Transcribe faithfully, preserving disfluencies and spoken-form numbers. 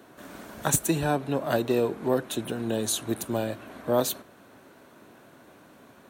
I still have no idea what to do next with my rasp.